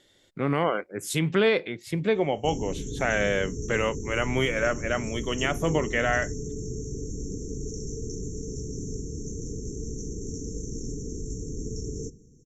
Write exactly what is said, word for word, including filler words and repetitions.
No, no, es simple, es simple como pocos. O sea, eh, pero era muy, era, era muy coñazo porque era.